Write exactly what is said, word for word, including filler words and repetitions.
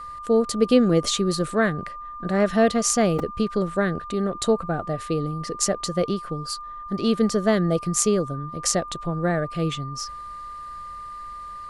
For, to begin with, she was of rank, and I have heard her say that people of rank do not talk about their feelings except to their equals, and even to them they conceal them, except upon rare occasions.